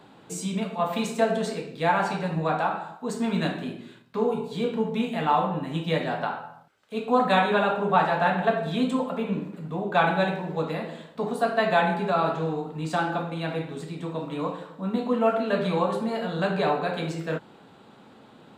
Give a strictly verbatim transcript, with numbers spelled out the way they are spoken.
सी में ऑफिशियल जो ग्यारह सीजन हुआ था उसमें विनर थी, तो ये प्रूफ भी अलाउड नहीं किया जाता। एक और गाड़ी वाला प्रूफ आ जाता है, मतलब ये जो अभी दो गाड़ी वाले प्रूफ होते हैं, तो हो सकता है गाड़ी की जो निशान कंपनी या फिर दूसरी जो कंपनी हो उनमें कोई लॉटरी लगी हो और उसमें लग गया होगा केबीसी तरफ